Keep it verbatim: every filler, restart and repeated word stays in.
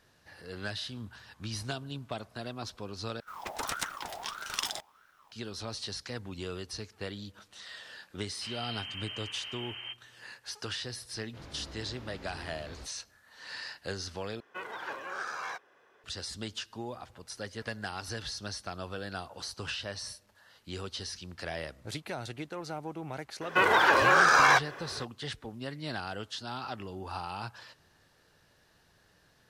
naším významným partnerem a sponzorem Rozhlas České Budějovice, který vysílá na kmitočtu sto šest celá čtyři megahertz. Zvolil přesmyčku a v podstatě ten název jsme stanovili na o sto šest Jihočeským krajem. Říká ředitel závodu Marek Slabý. Že je to soutěž poměrně náročná a dlouhá.